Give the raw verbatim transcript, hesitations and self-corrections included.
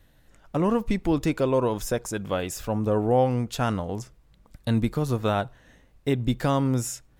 A lot of people take a lot of sex advice from the wrong channels, and because of that, it becomes